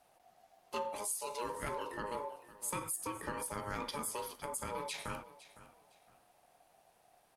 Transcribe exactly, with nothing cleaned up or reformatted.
As sie die Falle kommen, setzt Kommissar Walter sich an seinen Schrein.